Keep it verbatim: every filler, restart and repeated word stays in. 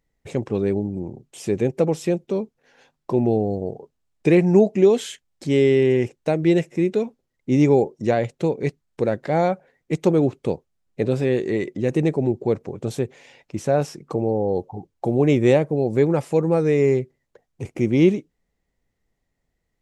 ejemplo, de un setenta por ciento, como tres núcleos que están bien escritos y digo, ya, esto es por acá, esto me gustó. Entonces, eh, ya tiene como un cuerpo. Entonces, quizás como, co- como una idea, como ve una forma de escribir